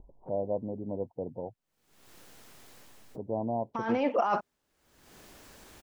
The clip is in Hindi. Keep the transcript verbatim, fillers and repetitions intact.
शायद आप मेरी मदद कर पाओ। तो क्या मैं आपसे हाँ नहीं आप